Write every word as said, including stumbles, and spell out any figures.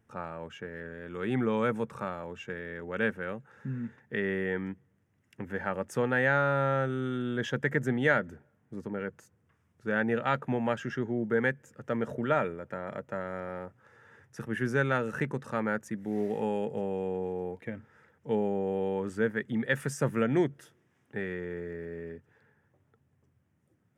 או שאלוהים לא אוהב אותך, או ש-whatever. Mm. והרצון היה לשתק את זה מיד. זאת אומרת, זה היה נראה כמו משהו שהוא באמת, אתה מחולל, אתה, אתה צריך בשביל זה להרחיק אותך מהציבור, או, או, כן. או זה, ועם אפס סבלנות,